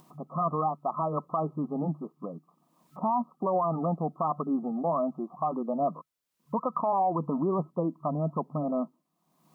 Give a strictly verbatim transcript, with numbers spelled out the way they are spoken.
to counteract the higher prices and interest rates. Cash flow on rental properties in Lawrence is harder than ever. Book a call with the Real Estate Financial Planner